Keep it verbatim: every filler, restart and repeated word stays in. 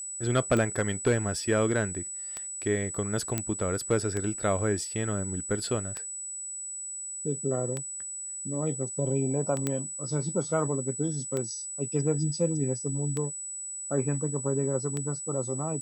Es un apalancamiento demasiado grande que con unas computadoras puedes hacer el trabajo de cien o de mil personas. Sí, claro. No, y pues terrible también. O sea, sí, pues claro, por lo que tú dices, pues hay que ser sinceros y en este mundo hay gente que puede llegar a ser muy descorazonada y